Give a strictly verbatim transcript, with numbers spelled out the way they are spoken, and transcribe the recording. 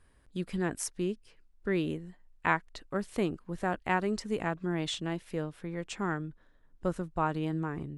You cannot speak, breathe, act, or think without adding to the admiration I feel for your charm, both of body and mind.